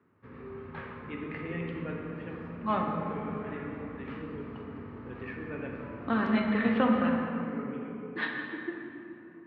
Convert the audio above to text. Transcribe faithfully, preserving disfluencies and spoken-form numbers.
et de créer un climat de confiance ah. avant d'aller vendre des choses, euh, des choses adaptées. Ah, c'est intéressant ça.